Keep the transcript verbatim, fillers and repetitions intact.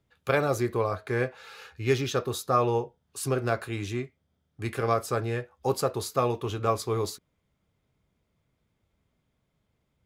Pre nás je to ľahké. Ježiša to stálo smrť na kríži, vykrvácanie. Otca to stálo to, že dal svojho syna.